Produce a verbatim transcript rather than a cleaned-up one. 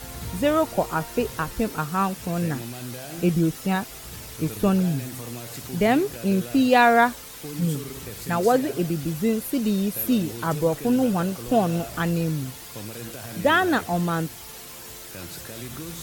zero ko afe apem ahankron na eduosia esonu dem in fiara ni na wazi ebibizin C D E C abrofo no one kon anemu Ghana oman